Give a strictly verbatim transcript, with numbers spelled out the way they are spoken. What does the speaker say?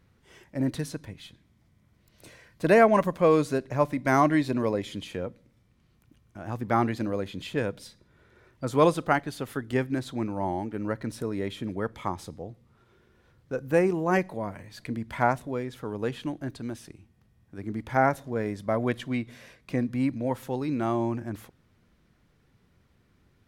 and anticipation. Today I want to propose that healthy boundaries in relationship, uh, healthy boundaries in relationships, as well as the practice of forgiveness when wronged and reconciliation where possible, that they likewise can be pathways for relational intimacy. They can be pathways by which we can be more fully known and f-